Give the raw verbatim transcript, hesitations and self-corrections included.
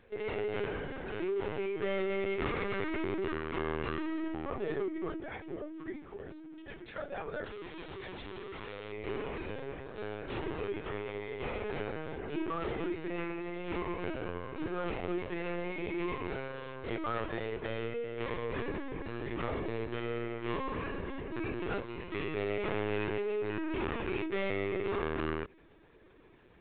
Try that there.